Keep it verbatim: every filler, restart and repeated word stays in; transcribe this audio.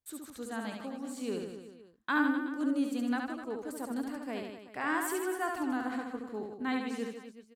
सुखुथु जानायखौ बुजियो। आं गुननि जेंनाफोरखौ फोसाबनो थाखाय गासैबो जाथावना राहाफोरखौ नायबिजिर